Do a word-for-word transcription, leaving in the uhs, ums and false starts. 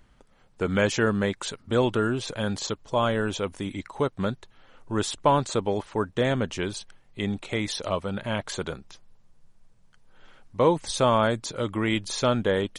The measure makes builders and suppliers of the equipment responsible for damages in case of an accident. Both sides agreed Sunday